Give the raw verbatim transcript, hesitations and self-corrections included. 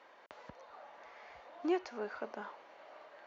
нет выхода